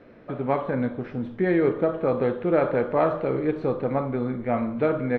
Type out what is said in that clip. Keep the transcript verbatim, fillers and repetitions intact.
Apsaimniekošanas pieejot kapitāla daļu turētāju pārstāvju ieceltam atbildīgām darbiniekiem